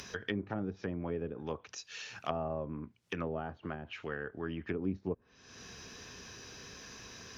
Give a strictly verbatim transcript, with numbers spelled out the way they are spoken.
in kind of the same way that it looked um, in the last match, where where you could at least look